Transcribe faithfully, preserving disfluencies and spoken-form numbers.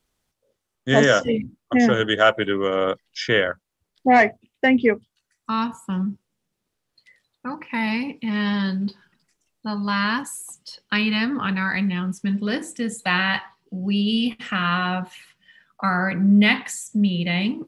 Yeah, I'll yeah. See. I'm yeah. sure he'll be happy to uh, share. Right. Thank you. Awesome. Okay. And the last item on our announcement list is that we have our next meeting